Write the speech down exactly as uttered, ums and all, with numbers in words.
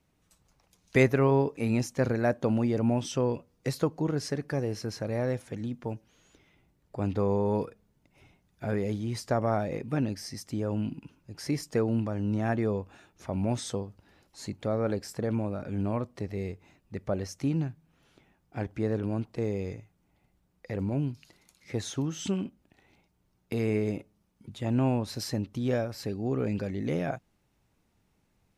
Pedro, en este relato muy hermoso, esto ocurre cerca de Cesarea de Filipo, cuando allí estaba, bueno, existía un, existe un balneario famoso situado al extremo al norte de, de Palestina, al pie del monte Hermón. Jesús eh, ya no se sentía seguro en Galilea.